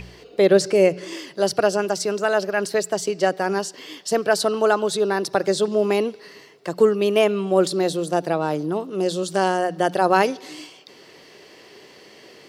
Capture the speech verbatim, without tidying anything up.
Però és que les presentacions de les grans festes sitgetanes sempre són molt emocionants perquè és un moment que culminem molts mesos de treball, no? Mesos de, de treball